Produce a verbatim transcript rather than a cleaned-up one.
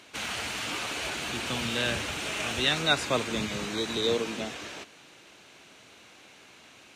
Ditunglah. Apa yang aspal kalian? Jadi orang dah.